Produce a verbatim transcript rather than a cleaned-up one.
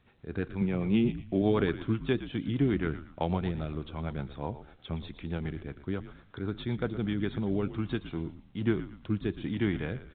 대통령이 오월의 둘째 주 일요일을 어머니의 날로 정하면서 정식 기념일이 됐고요. 그래서 지금까지도 미국에서는 오월 둘째 주 일요 둘째 주 일요일에